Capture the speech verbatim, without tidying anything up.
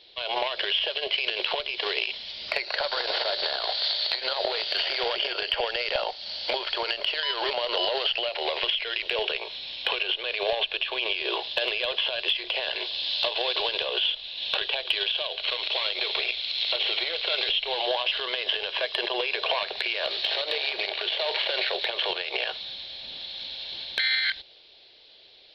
On markers seventeen and twenty-three. Take cover inside now. Do not wait to see or hear the tornado. Move to an interior room on the lowest level of a sturdy building. Put as many walls between you and the outside as you can. Avoid windows. Protect yourself from flying debris. A severe thunderstorm watch remains in effect until eight o'clock p m Sunday evening for south central Pennsylvania.